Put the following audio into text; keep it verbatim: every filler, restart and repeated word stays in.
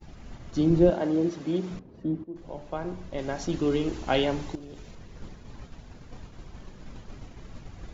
ginger onions beef, seafood hor fun, and nasi goreng ayam kunyit.